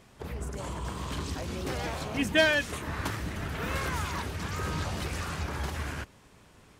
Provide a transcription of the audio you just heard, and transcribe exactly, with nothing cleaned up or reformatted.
He's dead!